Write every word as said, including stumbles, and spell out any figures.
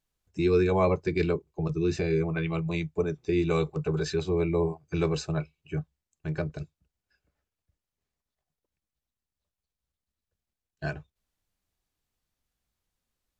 activo, digamos, aparte que, lo, como tú dices, es un animal muy imponente y lo encuentro precioso en lo, en lo personal. Yo, me encantan. Claro.